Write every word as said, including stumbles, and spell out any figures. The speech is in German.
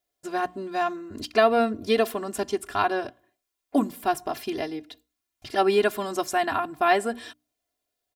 Also wir hatten, wir haben, ich glaube, jeder von uns hat jetzt gerade unfassbar viel erlebt. Ich glaube, jeder von uns auf seine Art und Weise.